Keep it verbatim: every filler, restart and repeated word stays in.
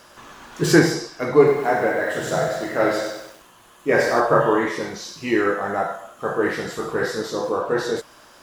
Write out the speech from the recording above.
This is a good Advent exercise because, yes, our preparations here are not preparations for Christmas or for our Christmas.